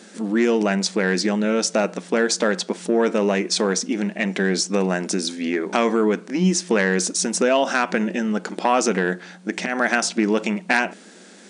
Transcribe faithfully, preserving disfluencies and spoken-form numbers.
real lens flares, you'll notice that the flare starts before the light source even enters the lens's view. However, with these flares, since they all happen in the compositor, the camera has to be looking at